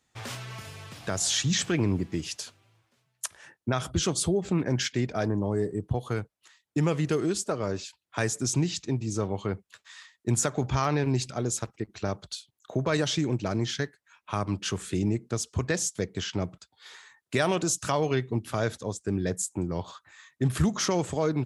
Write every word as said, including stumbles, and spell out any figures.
Das Skispringen-Gedicht. Nach Bischofshofen entsteht eine neue Epoche. Immer wieder Österreich heißt es nicht in dieser Woche. In Zakopane nicht alles hat geklappt. Kobayashi und Lanišek haben Czofenik das Podest weggeschnappt. Gernot ist traurig und pfeift aus dem letzten Loch. Im Flugshow-Freuden